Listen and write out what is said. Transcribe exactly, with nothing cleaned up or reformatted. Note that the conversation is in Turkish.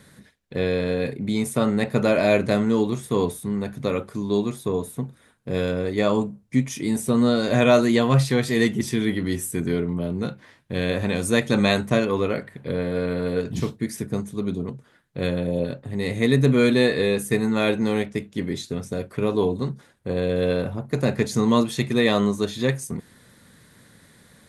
Ee, bir insan ne kadar erdemli olursa olsun, ne kadar akıllı olursa olsun, e, ya o güç insanı herhalde yavaş yavaş ele geçirir gibi hissediyorum ben de. Ee, hani özellikle mental olarak e, çok büyük sıkıntılı bir durum. Ee, hani hele de böyle e, senin verdiğin örnekteki gibi işte mesela kral oldun. Ee, hakikaten kaçınılmaz bir şekilde yalnızlaşacaksın.